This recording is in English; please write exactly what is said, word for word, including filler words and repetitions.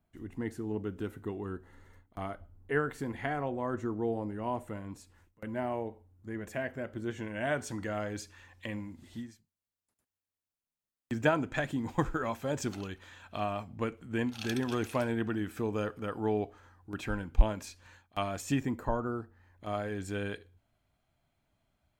which makes it a little bit difficult where uh, Erickson had a larger role on the offense, but now they've attacked that position and added some guys, and he's he's down the pecking order offensively. Uh, but then they didn't really find anybody to fill that, that role returning punts. Uh, Cethan Carter uh, is a